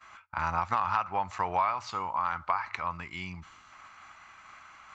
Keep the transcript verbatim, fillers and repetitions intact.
and I've not had one for a while, so I'm back on the Ian